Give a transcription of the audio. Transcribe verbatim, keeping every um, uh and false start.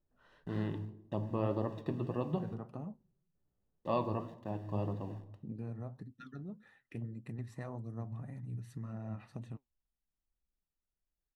مم. طب جربت كبده بالرده؟ جربتها. اه جربت بتاع القاهره طبعا. جربت كده برضه. كان كان نفسي أوي أجربها يعني، بس ما حصلش.